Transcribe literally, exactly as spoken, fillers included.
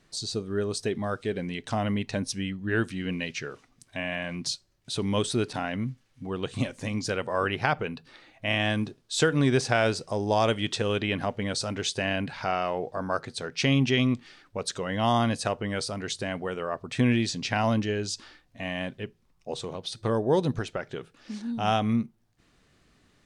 of the real estate market and the economy tends to be rear view in nature. And so most of the time we're looking at things that have already happened. And certainly this has a lot of utility in helping us understand how our markets are changing, what's going on. It's helping us understand where there are opportunities and challenges. And it also helps to put our world in perspective. Mm-hmm. Um,